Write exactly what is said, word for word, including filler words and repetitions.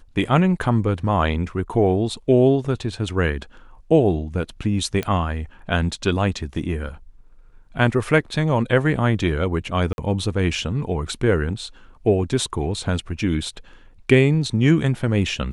The unencumbered mind recalls all that it has read, all that pleased the eye and delighted the ear. And reflecting on every idea which either observation or experience or discourse has produced, gains new information